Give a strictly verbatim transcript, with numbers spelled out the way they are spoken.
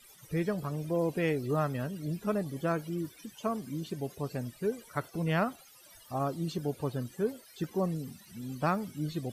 배정 방법에 의하면 인터넷 무작위 추첨 이십오 퍼센트, 각 분야 이십오 퍼센트, 집권당 이십오